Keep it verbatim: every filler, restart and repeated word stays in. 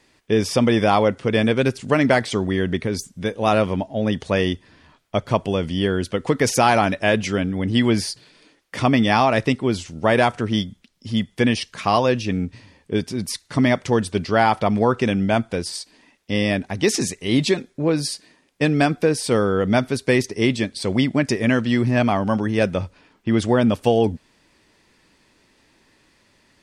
is somebody that I would put in. But it's running backs are weird because the, a lot of them only play a couple of years. But quick aside on Edgerrin, when he was coming out, I think it was right after he, he finished college and it's, it's coming up towards the draft. I'm working in Memphis and I guess his agent was in Memphis or a Memphis based agent. So we went to interview him. I remember he had the, he was wearing the full